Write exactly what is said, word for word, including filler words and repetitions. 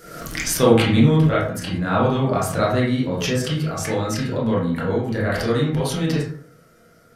Stovky minút praktických návodov a stratégií od českých a slovenských odborníkov, vďaka ktorým posuniete